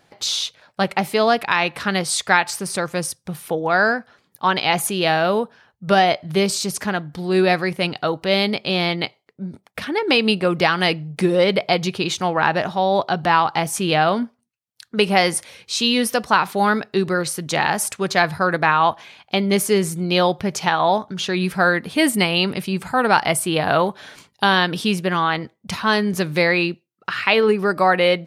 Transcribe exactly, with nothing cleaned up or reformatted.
like I feel like I kind of scratched the surface before on S E O, but this just kind of blew everything open and kind of made me go down a good educational rabbit hole about S E O, because she used the platform Ubersuggest, which I've heard about. And this is Neil Patel. I'm sure you've heard his name if you've heard about S E O. Um, he's been on tons of very highly regarded